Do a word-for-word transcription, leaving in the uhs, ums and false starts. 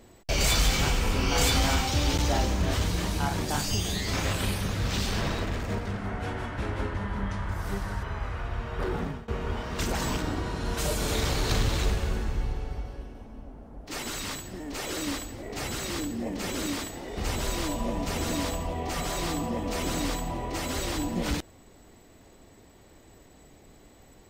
maksimalnya desainer Artaki.